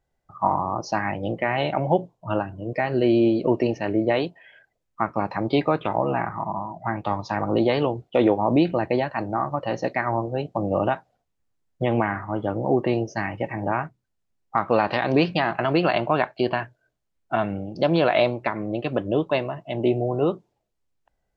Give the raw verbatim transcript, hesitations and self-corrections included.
họ xài những cái ống hút hoặc là những cái ly, ưu tiên xài ly giấy, hoặc là thậm chí có chỗ là họ hoàn toàn xài bằng ly giấy luôn, cho dù họ biết là cái giá thành nó có thể sẽ cao hơn cái phần nhựa đó, nhưng mà họ vẫn ưu tiên xài cái thằng đó. Hoặc là theo anh biết nha, anh không biết là em có gặp chưa ta. Ờm, giống như là em cầm những cái bình nước của em á, em đi mua nước,